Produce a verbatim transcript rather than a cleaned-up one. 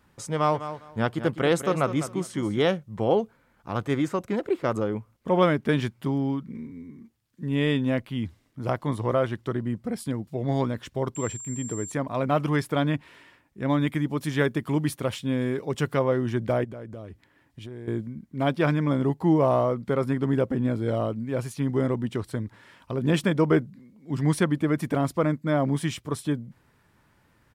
Nejaký ten priestor na diskusiu je, bol, ale tie výsledky neprichádzajú. Problém je ten, že tu nie je nejaký zákon zhora, že ktorý by presne pomohol nejak športu a všetkým týmto veciam, ale na druhej strane ja mám niekedy pocit, že aj tie kluby strašne očakávajú, že daj, daj, daj. Že natiahnem len ruku a teraz niekto mi dá peniaze a ja si s nimi budem robiť, čo chcem. Ale v dnešnej dobe už musia byť tie veci transparentné a musíš proste